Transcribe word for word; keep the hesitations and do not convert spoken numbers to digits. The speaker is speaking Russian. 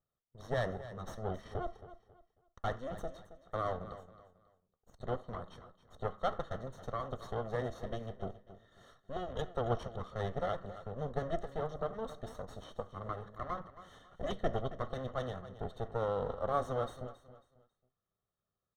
взяли на свой счет одиннадцать раундов в трех матчах. В трех картах одиннадцать раундов всего взяли себе Нептун. Ну, это очень плохая игра от них. Ну, гамбитов я уже давно списал со счетов нормальных команд. Ликвиды вот пока непонятно. То есть это разовая